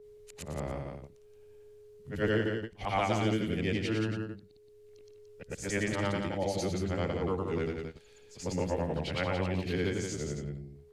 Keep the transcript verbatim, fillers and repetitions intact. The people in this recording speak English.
uh, very positive in nature. At the same time, also some kind of work with some of our more challenging kids and